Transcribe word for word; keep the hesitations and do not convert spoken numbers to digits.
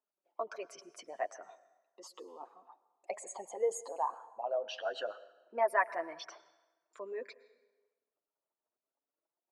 und dreht sich eine Zigarette. Bist du Existenzialist, oder? Maler und Streicher. Mehr sagt er nicht. Womöglich